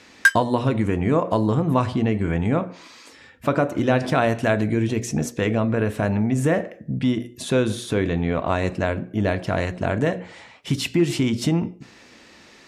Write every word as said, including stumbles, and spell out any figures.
Allah'a güveniyor, Allah'ın vahyine güveniyor. Fakat ileriki ayetlerde göreceksiniz Peygamber Efendimiz'e bir söz söyleniyor ayetler, ileriki ayetlerde. Hiçbir şey için